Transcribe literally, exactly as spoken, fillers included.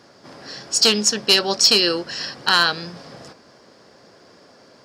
students would be able to um,